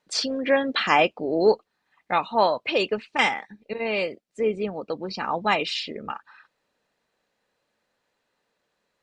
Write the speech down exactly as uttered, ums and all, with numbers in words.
清蒸排骨，然后配一个饭，因为最近我都不想要外食嘛。